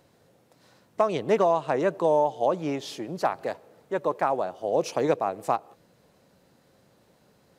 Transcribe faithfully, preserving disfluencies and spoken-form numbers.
當然呢個係一個可以選擇嘅一個較為可取嘅辦法。